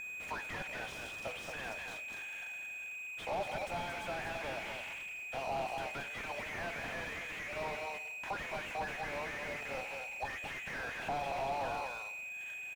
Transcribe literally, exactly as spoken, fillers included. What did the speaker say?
forgiveness of sins. So oftentimes I have a, not often, but you know, when you have a headache, you know pretty much where to go. You go to where you keep your Tylenol or